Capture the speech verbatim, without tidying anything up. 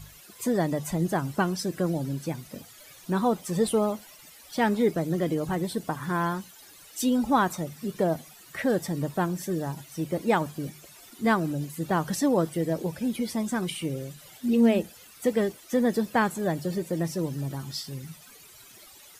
自然的成长方式跟我们讲的，然后只是说像日本那个流派就是把它精化成一个课程的方式啊，几个要点让我们知道。可是我觉得我可以去山上学，因为这个真的就是大自然，就是真的是我们的老师。